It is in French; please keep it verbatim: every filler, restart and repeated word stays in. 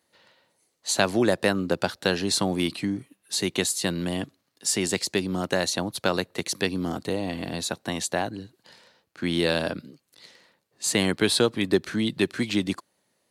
ça vaut la peine de partager son vécu, ses questionnements, ses expérimentations. Tu parlais que tu expérimentais à un certain stade. Puis, euh, c'est un peu ça. Puis, depuis, depuis que j'ai découvert